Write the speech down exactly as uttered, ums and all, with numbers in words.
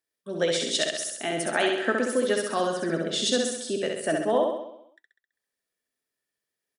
relationships. And so I purposely just call this one relationships, keep it simple.